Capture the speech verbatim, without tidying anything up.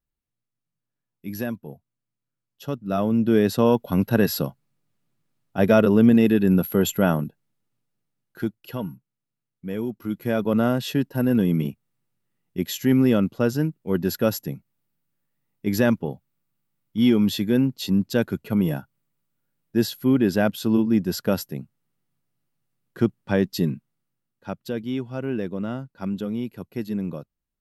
Example. 첫 라운드에서 광탈했어. I got eliminated in the first round. 극혐. 매우 불쾌하거나 싫다는 의미. Extremely unpleasant or disgusting. Example. 이 음식은 진짜 극혐이야. This food is absolutely disgusting. 급발진. 갑자기 화를 내거나 감정이 격해지는 것.